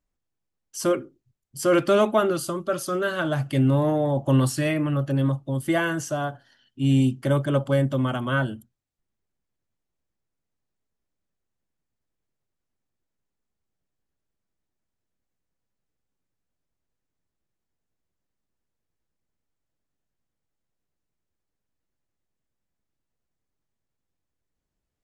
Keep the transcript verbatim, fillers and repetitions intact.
So- Sobre todo cuando son personas a las que no conocemos, no tenemos confianza y creo que lo pueden tomar a mal.